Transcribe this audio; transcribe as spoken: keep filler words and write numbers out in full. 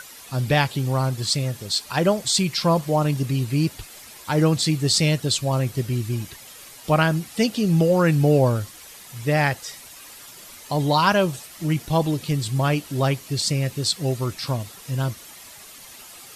on backing Ron DeSantis. I don't see Trump wanting to be Veep. I don't see DeSantis wanting to be Veep. But I'm thinking more and more that a lot of Republicans might like DeSantis over Trump. And I'm